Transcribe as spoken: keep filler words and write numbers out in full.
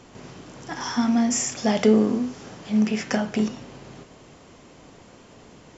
Hummus Ladoo and Beef Galbi